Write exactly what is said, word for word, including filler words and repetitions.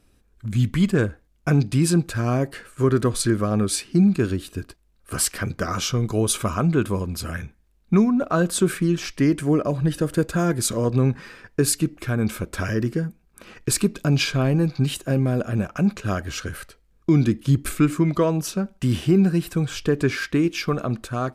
Wie bieder! An diesem Tag wurde doch Silvanus hingerichtet. Was kann da schon groß verhandelt worden sein? Nun, allzu viel steht wohl auch nicht auf der Tagesordnung. Es gibt keinen Verteidiger. Es gibt anscheinend nicht einmal eine Anklageschrift. Und der Gipfel vom Ganzen? Die Hinrichtungsstätte steht schon am Tag